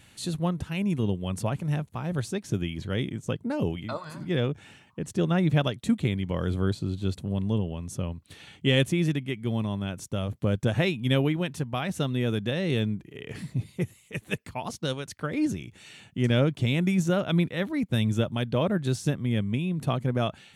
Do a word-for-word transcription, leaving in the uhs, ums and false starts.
It's just one tiny little one, so I can have five or six of these, right? It's like, no, you, oh, yeah. you know, it's still, now you've had like two candy bars versus just one little one. So, yeah, it's easy to get going on that stuff. But, uh, hey, you know, we went to buy some the other day, and the cost of it's crazy. You know, candy's up. I mean, everything's up. My daughter just sent me a meme talking about